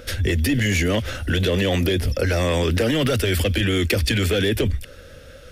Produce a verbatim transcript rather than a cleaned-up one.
Et début juin, le dernier en date, la, le dernier en date avait frappé le quartier de Valette.